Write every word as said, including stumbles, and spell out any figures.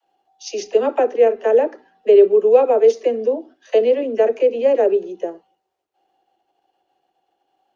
Sistema patriarkalak bere burua babesten du genero indarkeria erabilita.